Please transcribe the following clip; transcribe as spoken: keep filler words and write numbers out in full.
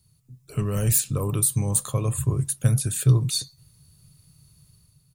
Her eyes showed us most colorful, expansive films.